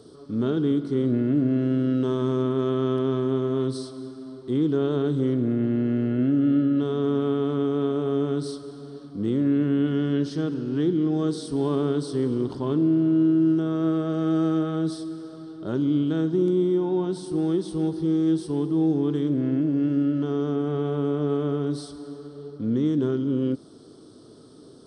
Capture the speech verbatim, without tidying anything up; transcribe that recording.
ملك الناس إله الناس من شر الوسواس الخناس الذي يوسوس في صدور الناس من